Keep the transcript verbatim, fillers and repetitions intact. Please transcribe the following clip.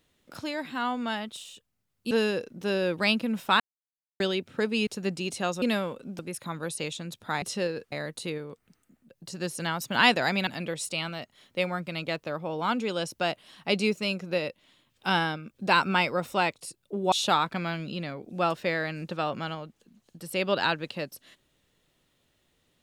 clear how much the the rank and file really privy to the details of, you know, these conversations prior to prior to to this announcement either. I mean, I understand that they weren't going to get their whole laundry list, but I do think that um, that might reflect shock among, you know, welfare and developmental disabled advocates